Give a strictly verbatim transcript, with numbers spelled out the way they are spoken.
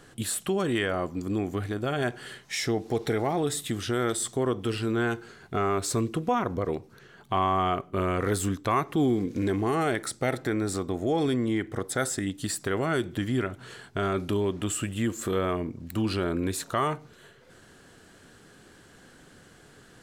Історія, ну, виглядає, що по тривалості вже скоро дожене Санту-Барбару. А результату нема, експерти незадоволені, процеси якісь тривають, довіра до, до судів дуже низька.